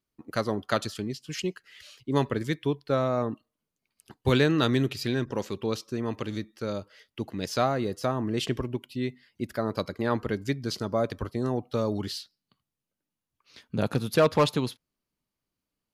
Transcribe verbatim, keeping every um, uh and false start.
казвам от качествен източник, имам предвид от а, пълен аминокиселинен профил, т.е. имам предвид а, тук меса, яйца, млечни продукти и така нататък. Нямам предвид да си набавяте протеина от а, ориз. Да, като цяло това ще го